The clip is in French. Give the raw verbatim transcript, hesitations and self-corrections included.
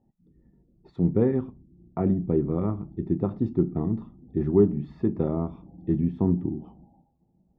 Son père, Ali Payvar, était artiste peintre et jouait du setar et du santoor.